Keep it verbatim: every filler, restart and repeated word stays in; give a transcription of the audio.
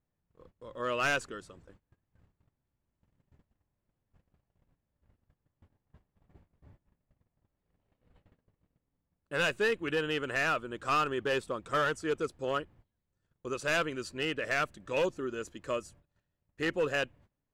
or, or Alaska or something. And I think we didn't even have an economy based on currency at this point, with us having this need to have to go through this because people had